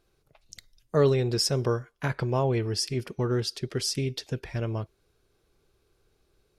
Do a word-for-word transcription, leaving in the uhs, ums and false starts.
Early in December, "Akamawi" received orders to proceed to the Panama Canal.